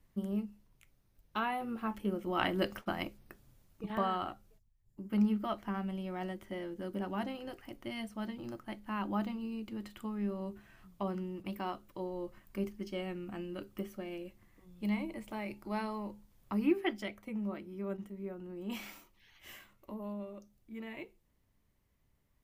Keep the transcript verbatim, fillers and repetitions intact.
I'm happy with what I look like, Yeah. but when you've got family or relatives, they'll be like, why don't you look like this? Why don't you look like that? Why don't you do a tutorial on makeup or go to the gym and look this way? You know, it's like, well, are you projecting what you want to be on me? Or, you know?